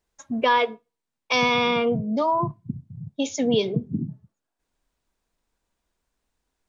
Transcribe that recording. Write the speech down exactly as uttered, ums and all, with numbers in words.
God and do His will.